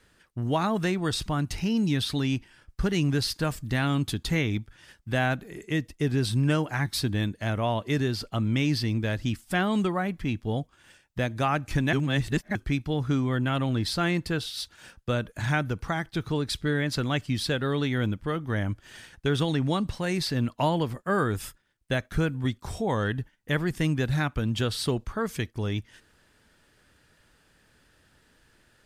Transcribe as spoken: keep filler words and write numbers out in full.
while they were spontaneously putting this stuff down to tape, that it, it is no accident at all. It is amazing that he found the right people, that God connected with people who are not only scientists, but had the practical experience. And like you said earlier in the program, there's only one place in all of Earth that could record everything that happened just so perfectly.